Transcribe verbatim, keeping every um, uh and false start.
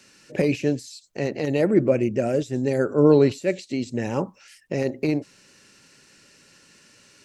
patients, and, and everybody does, in their early sixties now. And in